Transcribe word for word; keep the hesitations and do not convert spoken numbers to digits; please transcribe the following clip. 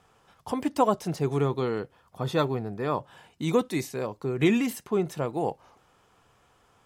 컴퓨터 같은 제구력을 과시하고 있는데요. 이것도 있어요. 그 릴리스 포인트라고